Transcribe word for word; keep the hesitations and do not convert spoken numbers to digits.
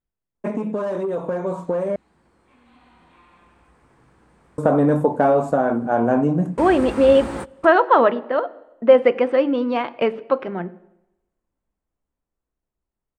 ¿Qué tipo de videojuegos fue? ¿También enfocados al, al anime? Uy, mi, mi juego favorito desde que soy niña es Pokémon.